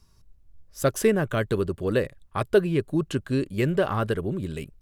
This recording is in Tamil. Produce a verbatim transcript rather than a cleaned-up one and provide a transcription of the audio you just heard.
சக்சேனா காட்டுவது போல, அத்தகைய கூற்றுக்கு எந்த ஆதாரமும் இல்லை.